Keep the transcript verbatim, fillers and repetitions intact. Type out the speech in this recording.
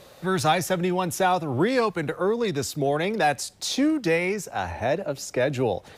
I seventy-one South reopened early this morning. That's two days ahead of schedule.